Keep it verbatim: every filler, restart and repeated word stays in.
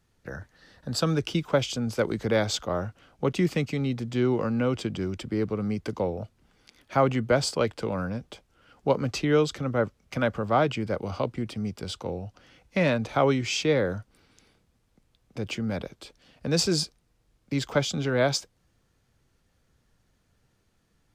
And some of the key questions that we could ask are, what do you think you need to do or know to do to be able to meet the goal? How would you best like to learn it? What materials can I, can I provide you that will help you to meet this goal? And how will you share that you met it? And this is, these questions are asked